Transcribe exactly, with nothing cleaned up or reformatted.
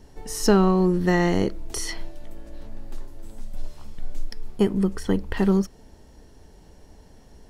so that it looks like petals.